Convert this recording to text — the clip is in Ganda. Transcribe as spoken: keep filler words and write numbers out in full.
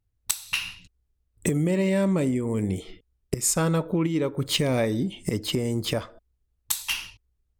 Emmere y'amayuuni esaana kuliira ku caayi ekyenkya.